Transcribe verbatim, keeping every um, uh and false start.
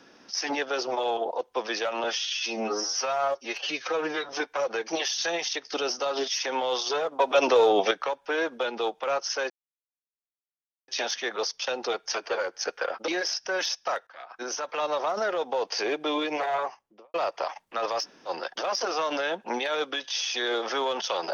nie wezmą odpowiedzialności za jakikolwiek wypadek, nieszczęście, które zdarzyć się może, bo będą wykopy, będą prace ciężkiego sprzętu, et cetera, et cetera. Jest też taka. Zaplanowane roboty były na dwa lata, na dwa sezony. Dwa sezony miały być wyłączone.